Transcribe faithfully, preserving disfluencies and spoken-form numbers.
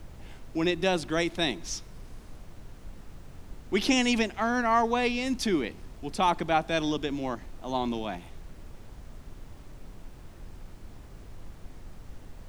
when it does great things. We can't even earn our way into it. We'll talk about that a little bit more along the way.